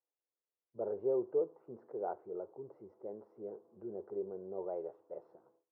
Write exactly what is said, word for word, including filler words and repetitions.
Barregeu tot fins que agafi la consistència d'una crema no gaire espessa.